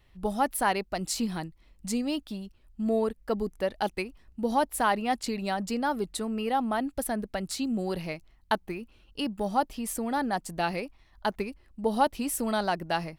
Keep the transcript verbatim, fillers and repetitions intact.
ਬਹੁਤ ਸਾਰੇ ਪੰਛੀ ਹਨ ਜਿਵੇਂ ਕੀ ਮੋਰ ਕਬੂਤਰ ਅਤੇ ਬਹੁਤ ਸਾਰੀਆਂ ਚਿੜੀਆਂ ਜਿਨ੍ਹਾਂ ਵਿੱਚੋਂ ਮੇਰਾ ਮਨਪਸੰਦ ਪੰਛੀ ਮੋਰ ਹੈ ਅਤੇ ਇਹ ਬਹੁਤ ਹੀ ਸੋਹਣਾ ਨੱਚਦਾ ਹੈ ਅਤੇ ਬਹੁਤ ਹੀ ਸੋਹਣਾ ਲੱਗਦਾ ਹੈ